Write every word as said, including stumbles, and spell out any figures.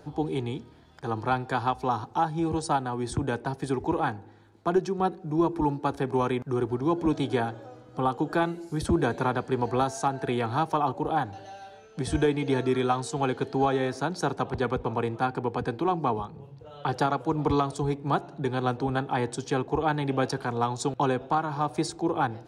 Kampung ini dalam rangka haflah akhirusana wisuda tahfizul Quran pada Jumat dua puluh empat Februari dua ribu dua puluh tiga melakukan wisuda terhadap lima belas santri yang hafal Al-Quran. Wisuda ini dihadiri langsung oleh Ketua Yayasan serta pejabat pemerintah Kabupaten Tulang Bawang. Acara pun berlangsung hikmat dengan lantunan ayat suci Al-Quran yang dibacakan langsung oleh para hafiz Quran